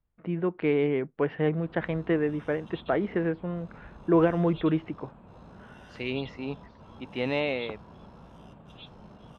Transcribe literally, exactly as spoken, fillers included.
sentido que pues hay mucha gente de diferentes países, es un lugar muy turístico. Sí, sí, y tiene